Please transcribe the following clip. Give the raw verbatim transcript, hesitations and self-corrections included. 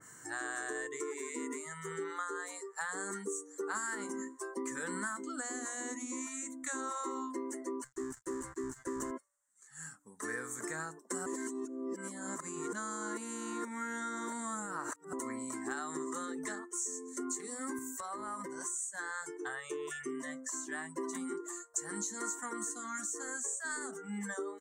Had it in my hands, I could not let it go. We've got the we have the guts to follow the sign, extracting tensions from sources unknown.